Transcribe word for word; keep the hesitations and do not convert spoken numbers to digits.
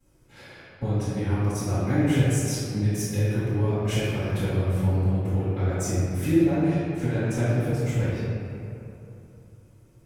Und wir haben das zusammen eingeschätzt mit Elke Bohr, Chefredakteurin vom Monopol Magazin. Vielen Dank für deine Zeit und fürs Gespräch.